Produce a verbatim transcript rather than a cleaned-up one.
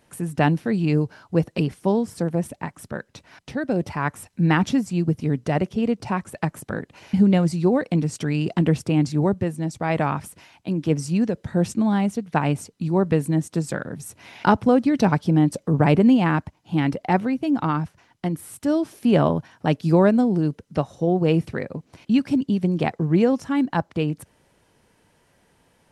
is done for you with a full service expert. TurboTax matches you with your dedicated tax expert who knows your industry, understands your business write-offs, and gives you the personalized advice your business deserves. Upload your documents right in the app, hand everything off, and still feel like you're in the loop the whole way through. You can even get real-time updates